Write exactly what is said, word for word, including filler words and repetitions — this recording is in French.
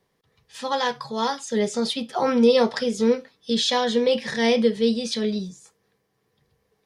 Forlacroix se laisse ensuite emmener en prison et charge Maigret de veiller sur Lise.